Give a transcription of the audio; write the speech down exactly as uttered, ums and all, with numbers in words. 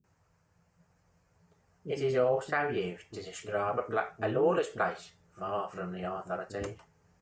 It is also used to describe a lawless place far from the authorities.